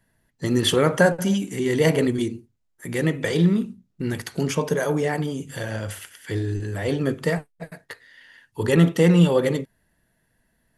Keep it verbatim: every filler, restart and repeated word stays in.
لان الشغلانه بتاعتي هي ليها جانبين. جانب علمي، انك تكون شاطر قوي يعني آه، في العلم بتاعك. وجانب تاني هو جانب